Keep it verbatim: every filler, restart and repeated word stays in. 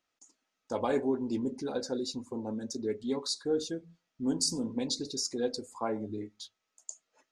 Dabei wurden die mittelalterlichen Fundamente der Georgskirche, Münzen und menschliche Skelette freigelegt.